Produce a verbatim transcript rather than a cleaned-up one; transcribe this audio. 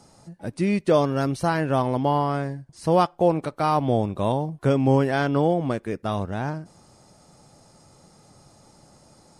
chứ chọn làm sai rong là mòi sao ác con cả cao mồn có cỡ mồi ăn uống mày cỡ tàu ra